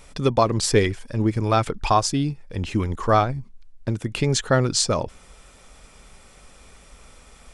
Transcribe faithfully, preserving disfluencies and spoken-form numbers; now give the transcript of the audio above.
to the bottom safe, and we can laugh at Posse and hue and cry, and at the King's Crown itself.